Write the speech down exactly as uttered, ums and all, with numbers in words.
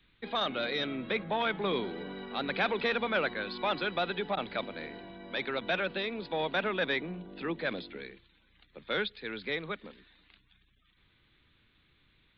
Fonda in Big Boy Blue on the Cavalcade of America, sponsored by the DuPont Company, maker of better things for better living through chemistry. But first, here is Gayne Whitman.